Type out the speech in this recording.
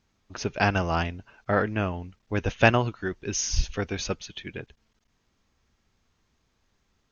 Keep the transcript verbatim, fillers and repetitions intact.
analogues of aniline are known where the phenyl group is further substituted.